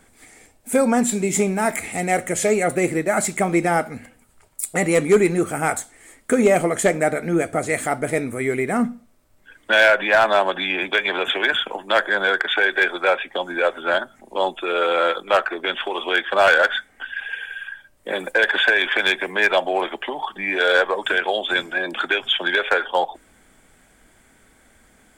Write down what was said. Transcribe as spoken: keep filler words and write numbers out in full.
Veel mensen die zien N A C en R K C als degradatiekandidaten. En die hebben jullie nu gehad. Kun je eigenlijk zeggen dat het nu pas echt gaat beginnen voor jullie dan? Nou ja, die aanname, die, ik weet niet of dat zo is. Of N A C en R K C degradatiekandidaten zijn. Want uh, N A C wint vorige week van Ajax. En R K C vind ik een meer dan behoorlijke ploeg. Die uh, hebben ook tegen ons in, in gedeeltes van die wedstrijd gewoon